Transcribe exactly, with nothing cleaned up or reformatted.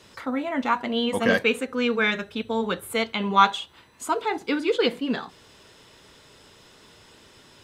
Korean or Japanese, okay. and it's basically where the people would sit and watch. Sometimes it was usually a female.